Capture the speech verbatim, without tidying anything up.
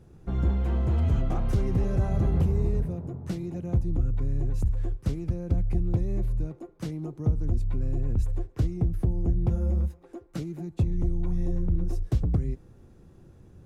I pray that I don't give up, I pray that I do my best. Pray that I can lift up, pray my brother is blessed. Praying for enough, pray Virgilia wins. Pray.